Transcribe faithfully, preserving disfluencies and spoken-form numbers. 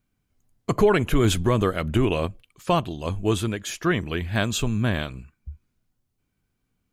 According to his brother Abdullah, Fadl was an extremely handsome man.